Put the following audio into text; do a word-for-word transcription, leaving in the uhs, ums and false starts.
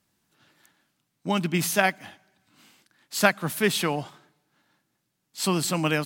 wanted to be sac- sacrificial so that somebody else